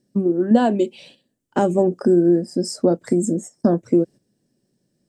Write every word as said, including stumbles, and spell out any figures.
on a, mais avant que ce soit prise, enfin pris au